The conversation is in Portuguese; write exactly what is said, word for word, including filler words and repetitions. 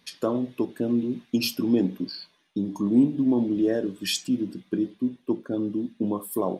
estão tocando instrumentos, incluindo uma mulher vestida de preto tocando uma flauta.